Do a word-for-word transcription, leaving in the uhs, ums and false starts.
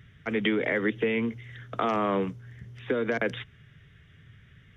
to do everything. Um, so that's